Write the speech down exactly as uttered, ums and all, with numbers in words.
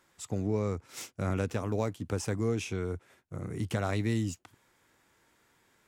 Parce qu'on voit un latéral droit qui passe à gauche euh, et qu'à l'arrivée, il